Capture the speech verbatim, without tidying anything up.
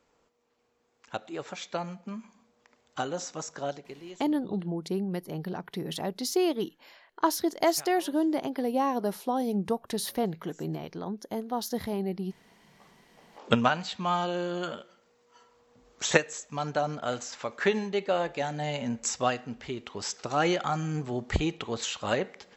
Habt ihr verstanden? Alles, was gerade gelezen en een ontmoeting met enkele acteurs uit de serie. Astrid Esters runde enkele jaren de Flying Doctors fanclub in Nederland en was degene die... Und manchmal setzt man dann als Verkündiger gerne in zweiten Petrus drei an, wo Petrus schreibt,